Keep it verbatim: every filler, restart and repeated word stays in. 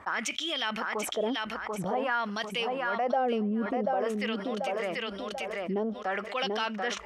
ರಾಜಕೀಯ ಲಾಭಕ್ಕೋಸ್ಕರ ಭಯ ಮತ್ತೆ ಒಡೆದಾಳಿ ಬಳಸ್ತಿರೋದು ನೋಡ್ತಿದ್ರೆ ನಂಗೆ ತಡ್ಕೊಳಕ್ ಆಗದಷ್ಟು